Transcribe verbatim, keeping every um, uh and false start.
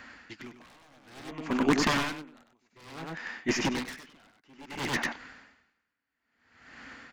Die globale Erwärmung von Ozeanen und Atmosphäre ist die menschliche Aktivität.